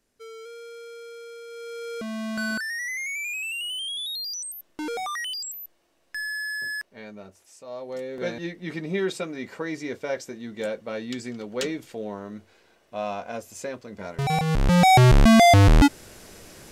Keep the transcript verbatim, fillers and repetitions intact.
And that's the saw wave. And you, you can hear some of the crazy effects that you get by using the waveform uh, as the sampling pattern.